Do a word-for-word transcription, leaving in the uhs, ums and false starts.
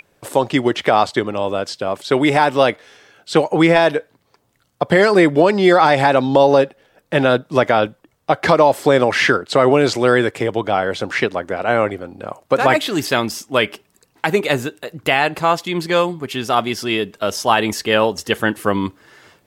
funky witch costume and all that stuff. So we had like, so we had, apparently one year I had a mullet and a, like a, a cut-off flannel shirt. So I went as Larry the Cable Guy or some shit like that. I don't even know. But that like, actually sounds like, I think as dad costumes go, which is obviously a, a sliding scale, it's different from